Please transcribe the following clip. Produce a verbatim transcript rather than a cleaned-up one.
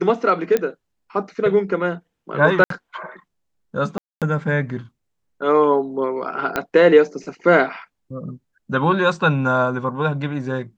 مصر قبل كده، حط فينا جون كمان مع ايوه المنتخب. يا اسطى، ده فاجر. اه م- قتال يا اسطى، سفاح. ده بيقول لي اصلا ان ليفربول هتجيب ايزاك.